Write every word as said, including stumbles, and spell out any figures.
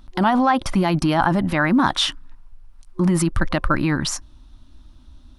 and I liked the idea of it very much. Lizzie pricked up her ears.